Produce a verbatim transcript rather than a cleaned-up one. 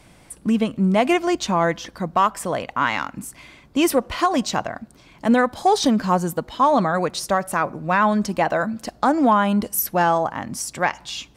leaving negatively charged carboxylate ions. These repel each other, and the repulsion causes the polymer, which starts out wound together, to unwind, swell, and stretch.